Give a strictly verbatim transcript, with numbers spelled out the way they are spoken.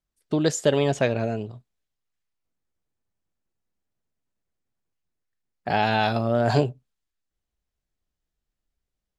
tú les terminas agradando. Ah,